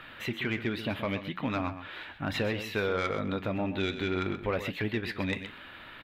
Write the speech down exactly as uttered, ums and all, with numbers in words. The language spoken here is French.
sécurité aussi informatique. On a un, un service euh, notamment de, de pour la sécurité parce qu'on est